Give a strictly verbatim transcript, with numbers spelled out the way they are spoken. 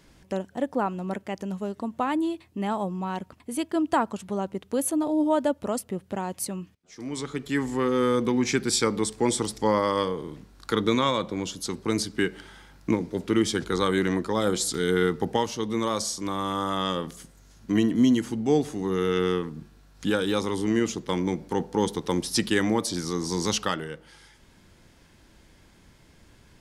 рекламно-маркетингової компанії «Неомарк», з яким також була підписана угода про співпрацю. Чому захотів долучитися до спонсорства кардинала? Тому що це, в принципі, ну, повторюся, як казав Юрій Миколайович, попавши один раз на міні-футбол, я, я зрозумів, що там ну, просто там стільки емоцій зашкалює.